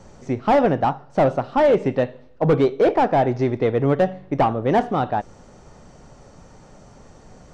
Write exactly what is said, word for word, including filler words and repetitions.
හය වෙනිදා සවස හයේ සිට ඔබගේ ඒකාකාරී ජීවිතය වෙනුවට ඉතාම වෙනස්ම ආකාරයකට